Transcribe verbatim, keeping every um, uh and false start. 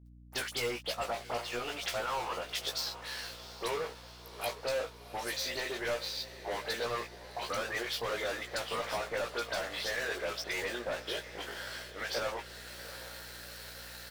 Türkiye'deki adaptasyonu hiç fena olmadı açıkçası. Doğru. Hatta bu vesileyle biraz Montella'nın Adana Demirspor'a geldikten sonra fark yarattığı tercihlerine de biraz değinelim bence. Mesela bu